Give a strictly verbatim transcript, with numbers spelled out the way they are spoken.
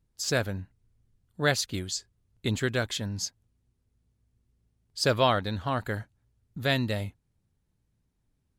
seven. Rescues. Introductions. Savard and Harker, Vendée.